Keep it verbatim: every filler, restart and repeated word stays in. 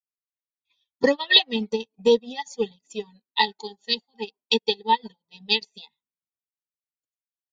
Probablemente debía su elección al consejo de Etelvaldo de Mercia.